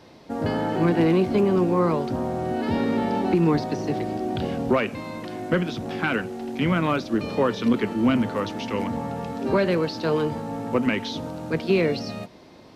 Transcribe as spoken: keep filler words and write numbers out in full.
More than anything in the world. Be more specific. Right. Maybe there's a pattern. Can you analyze the reports and look at when the cars were stolen? Where they were stolen. What makes? What years?